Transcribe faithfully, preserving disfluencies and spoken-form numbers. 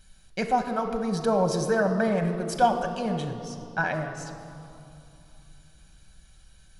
If I can open these doors, is there a man who can start the engines? I asked.